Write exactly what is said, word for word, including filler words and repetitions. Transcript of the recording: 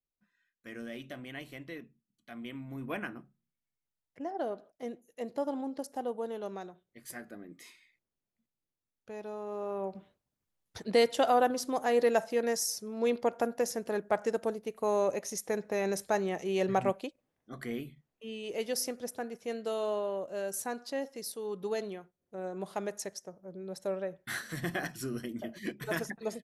pero de ahí también hay gente también muy buena, ¿no? Claro, en, en todo el mundo está lo bueno y lo malo, Exactamente. pero de hecho ahora mismo hay relaciones muy importantes entre el partido político existente en España y el Ujú. marroquí, Ok, y ellos siempre están diciendo eh, Sánchez y su dueño, eh, Mohamed sexto, eh, nuestro rey. su dueño. No sé, no sé